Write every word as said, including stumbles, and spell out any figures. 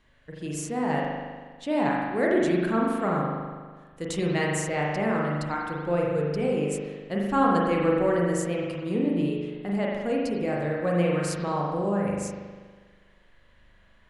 He said, "Jack, where did you come from?" The two men sat down and talked of boyhood days and found that they were born in the same community and had played together when they were small boys.